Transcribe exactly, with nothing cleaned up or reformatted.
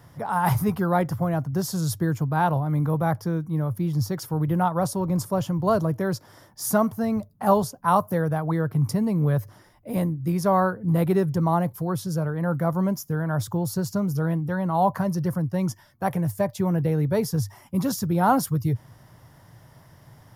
I think you're right to point out that this is a spiritual battle. I mean, go back to, you know, Ephesians six, for we do not wrestle against flesh and blood. Like there's something else out there that we are contending with. And these are negative demonic forces that are in our governments. They're in our school systems. They're in, they're in all kinds of different things that can affect you on a daily basis. And just to be honest with you,